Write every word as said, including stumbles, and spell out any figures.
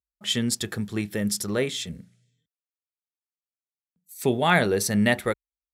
instructions to complete the installation. For wireless and network